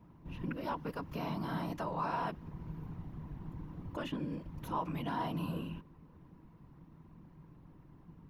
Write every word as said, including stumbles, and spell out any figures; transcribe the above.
ฉันก็อยากไปกับแกไงแต่ว่าก็ฉันสอบไม่ได้นี่